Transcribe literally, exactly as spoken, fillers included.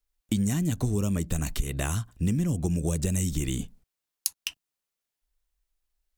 Inyanya kũhũra maita na kenda nĩ mĩrongo mũgwanja na igĩrĩ.